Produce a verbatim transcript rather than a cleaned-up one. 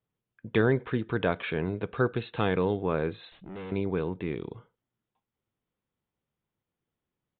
During pre-production, the purpose title was Nanny Will Do.